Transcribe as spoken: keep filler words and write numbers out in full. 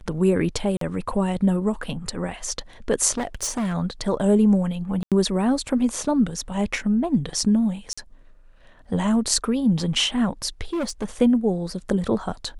The weary tailor required no rocking to rest, but slept sound till early morning, when he was roused from his slumbers by a tremendous noise. Loud screams and shouts pierced the thin walls of the little hut.